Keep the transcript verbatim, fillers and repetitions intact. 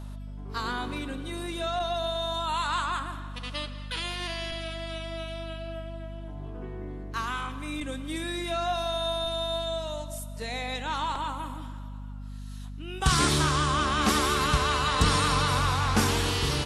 I'm in New York. I'm in New York State. My